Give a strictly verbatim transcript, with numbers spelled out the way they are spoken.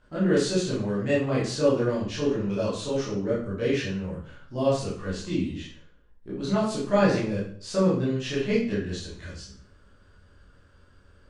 Under a system where men might sell their own children without social reprobation or loss of prestige, it was not surprising that some of them should hate their distant cousin.